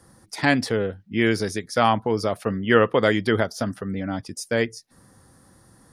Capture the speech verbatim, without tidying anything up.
tend to use as examples are from Europe, although you do have some from the United States.